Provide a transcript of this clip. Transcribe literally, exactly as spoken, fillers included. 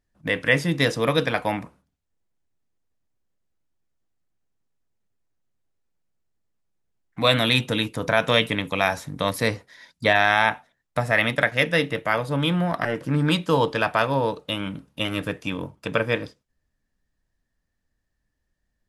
de precio y te aseguro que te la compro. Bueno, listo, listo, trato hecho, Nicolás. Entonces ya pasaré mi tarjeta y te pago eso mismo aquí mismito o te la pago en, en efectivo. ¿Qué prefieres?